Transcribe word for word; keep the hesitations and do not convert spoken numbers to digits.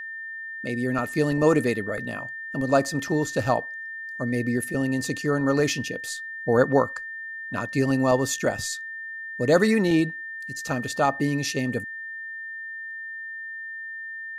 Maybe you're not feeling motivated right now and would like some tools to help. Or maybe you're feeling insecure in relationships or at work, not dealing well with stress. Whatever you need, it's time to stop being ashamed of